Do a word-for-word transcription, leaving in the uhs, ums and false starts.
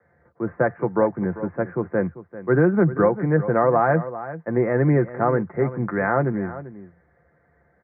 with sexual brokenness, with sexual sin, where there's been brokenness in our lives, and the enemy has come and taken ground, and he's